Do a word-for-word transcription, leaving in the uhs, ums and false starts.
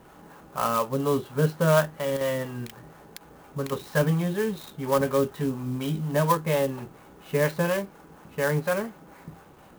Uh, Windows Vista and Windows seven users, you want to go to Meet Network and Share Center, Sharing Center,